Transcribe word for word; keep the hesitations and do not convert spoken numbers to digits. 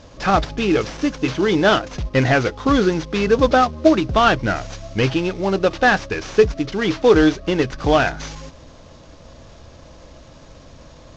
top speed of sixty-three knots, and has a cruising speed of about forty-five knots, making it one of the fastest sixty-three footers in its class.